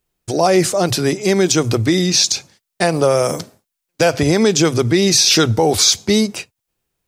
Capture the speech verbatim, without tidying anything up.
life unto the image of the beast, and the that the image of the beast should both speak